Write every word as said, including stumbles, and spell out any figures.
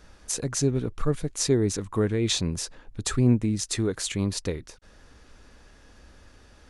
exhibit a perfect series of gradations between these two extreme states.